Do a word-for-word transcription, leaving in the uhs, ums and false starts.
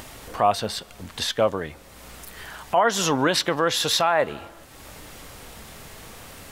process of discovery. Ours is a risk-averse society.